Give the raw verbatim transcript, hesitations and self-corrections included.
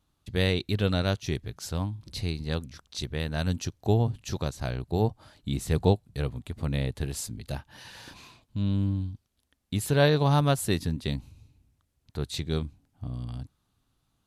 집에 일어나라 주의 백성 최인혁 육 집에 나는 죽고 주가 살고 이 세 곡 여러분께 보내드렸습니다. 음, 이스라엘과 하마스의 전쟁 또 지금 어,